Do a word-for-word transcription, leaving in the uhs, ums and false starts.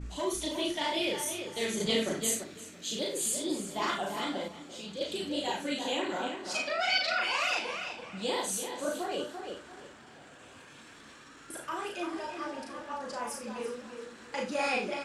supposed to think that is. There's a difference. She didn't seem that offended. She did give me that free camera. She threw it at your head! Yes, yes, for free. I ended up having to apologize for you again.